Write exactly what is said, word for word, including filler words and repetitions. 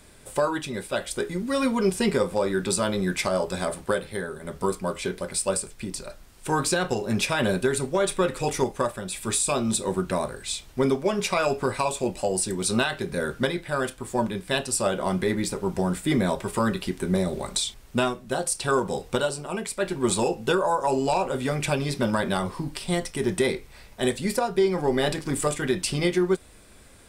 far-reaching effects that you really wouldn't think of while you're designing your child to have red hair and a birthmark shaped like a slice of pizza. For example, in China, there's a widespread cultural preference for sons over daughters. When the one child per household policy was enacted there, many parents performed infanticide on babies that were born female, preferring to keep the male ones. Now, that's terrible, but as an unexpected result, there are a lot of young Chinese men right now who can't get a date. And if you thought being a romantically frustrated teenager was